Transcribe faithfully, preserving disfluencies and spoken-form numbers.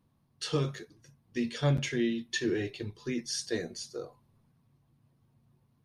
took the country to a complete standstill.